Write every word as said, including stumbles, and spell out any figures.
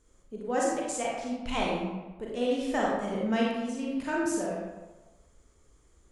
It wasn't exactly pain, but Ellie felt that it might easily become so.